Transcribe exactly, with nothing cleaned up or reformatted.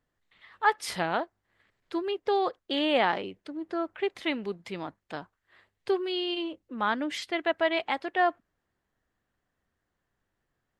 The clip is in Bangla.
আচ্ছা, তুমি তো এআই, তুমি তো কৃত্রিম বুদ্ধিমত্তা, তুমি মানুষদের ব্যাপারে এতটা